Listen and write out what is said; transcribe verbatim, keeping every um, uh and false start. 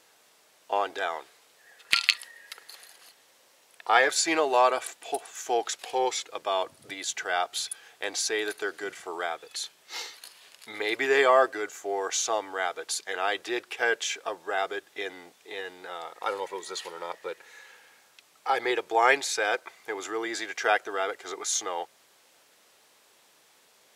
on down. I have seen a lot of po folks post about these traps and say that they're good for rabbits. Maybe they are good for some rabbits, and I did catch a rabbit in, in uh, I don't know if it was this one or not, but I made a blind set. It was really easy to track the rabbit because it was snow.